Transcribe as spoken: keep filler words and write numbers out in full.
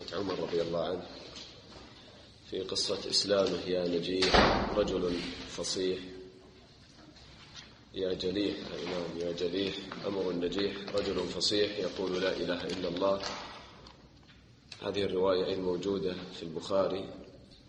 عمر رضي الله عنه في قصة إسلامه يا نجيح رجل فصيح يا جليح إمام يا جليح أمر النجيح رجل فصيح يقول لا إله إلا الله. هذه الرواية الموجودة في البخاري